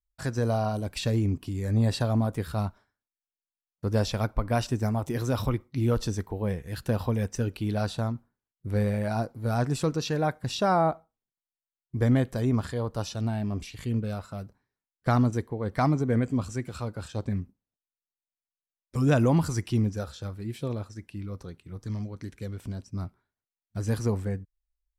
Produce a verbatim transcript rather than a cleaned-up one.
את זה לקשיים, כי אני ישר אמרתי לך, אתה יודע, שרק פגשתי את זה, אמרתי, איך זה יכול להיות שזה קורה? איך אתה יכול לייצר קהילה שם? ועד לשאול את השאלה הקשה, באמת, האם אחרי אותה שנה הם ממשיכים ביחד? כמה זה קורה? כמה זה באמת מחזיק אחר כך שאתם, אתה יודע, לא מחזיקים את זה עכשיו, ואי אפשר להחזיק קהילות, הרי קהילות הן אמורות להתקיים בפני עצמם. אז איך זה עובד?